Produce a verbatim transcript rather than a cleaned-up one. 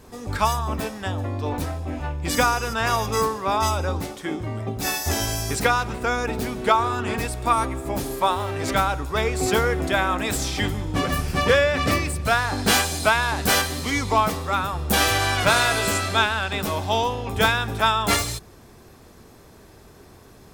Continental. He's got an Eldorado too. He's got a thirty-two gun in his pocket for fun. He's got a razor down his shoe. Yeah, he's bad, bad, Leroy Brown, baddest man in the whole damn town.